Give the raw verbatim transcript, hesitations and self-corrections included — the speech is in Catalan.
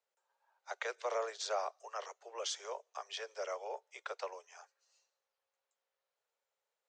Aquest va realitzar una repoblació amb gent d'Aragó i Catalunya.